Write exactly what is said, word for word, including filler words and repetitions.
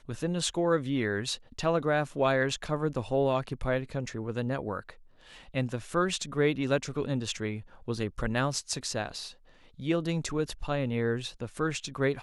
Within a score of years, telegraph wires covered the whole occupied country with a network, and the first great electrical industry was a pronounced success, yielding to its pioneers the first great